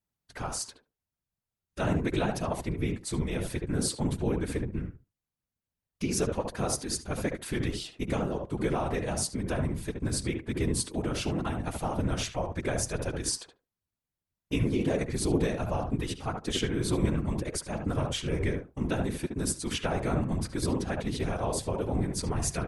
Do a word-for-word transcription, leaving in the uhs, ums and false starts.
Podcast. Dein Begleiter auf dem Weg zu mehr Fitness und Wohlbefinden. Dieser Podcast ist perfekt für dich, egal ob du gerade erst mit deinem Fitnessweg beginnst oder schon ein erfahrener Sportbegeisterter bist. In jeder Episode erwarten dich praktische Lösungen und Expertenratschläge, um deine Fitness zu steigern und gesundheitliche Herausforderungen zu meistern.